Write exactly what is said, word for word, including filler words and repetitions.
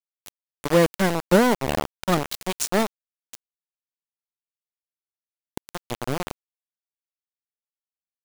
We're kind of going now. On six now.